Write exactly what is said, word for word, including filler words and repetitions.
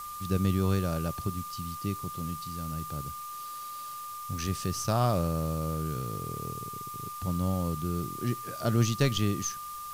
d'améliorer la, la productivité quand on utilisait un iPad. Donc j'ai fait ça euh, pendant de à Logitech. J'ai